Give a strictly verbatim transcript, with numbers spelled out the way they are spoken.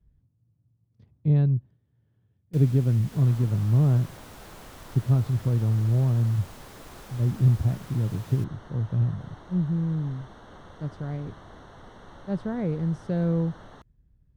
And at a given on a given month, to concentrate on one may impact the other two for a family. Mm-hmm. That's right. That's right. And so